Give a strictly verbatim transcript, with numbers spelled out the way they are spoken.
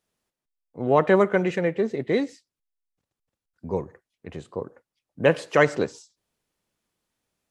Whatever condition it is, it is gold. It is gold. That's choiceless.